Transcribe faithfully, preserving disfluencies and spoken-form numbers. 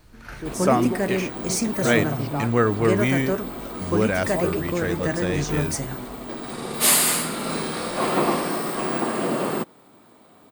Politikaren ezintasuna du. Gero dator politikarekiko herritarren deslotzea.